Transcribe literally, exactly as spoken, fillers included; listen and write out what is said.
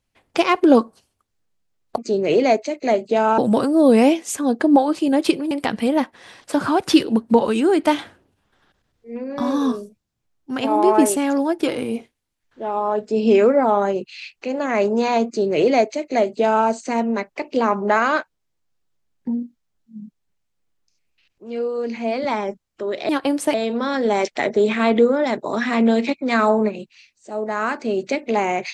cái áp lực Chị nghĩ là chắc là do của mỗi người ấy, xong rồi cứ mỗi khi nói chuyện với nhân cảm thấy là sao khó chịu bực bội dữ người ta. Ồ, ừm, mà em không biết vì rồi, sao luôn á chị. rồi chị hiểu rồi. Cái này nha, chị nghĩ là chắc là do sa mặt cách lòng đó. Ừ. Như thế là tụi em Nhau em sẽ em á, là tại vì hai đứa làm ở hai nơi khác nhau này. Sau đó thì chắc là